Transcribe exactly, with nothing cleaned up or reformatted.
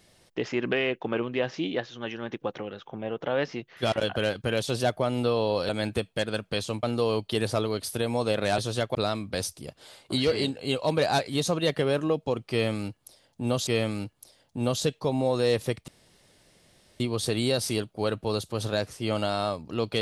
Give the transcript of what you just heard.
Te sirve comer un día así y haces un ayuno veinticuatro horas, comer otra vez y Claro, pero, pero eso es ya cuando realmente perder peso, cuando quieres algo extremo de real, eso es ya plan bestia. Y yo, sí. y, y, hombre, ah, y eso habría que verlo porque mm, no sé, mm, no sé cómo de efectivo sería si el cuerpo después reacciona, lo que